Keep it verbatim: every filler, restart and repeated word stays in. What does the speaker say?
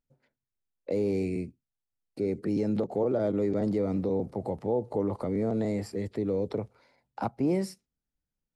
eh, que pidiendo cola lo iban llevando poco a poco, los camiones, esto y lo otro. A pies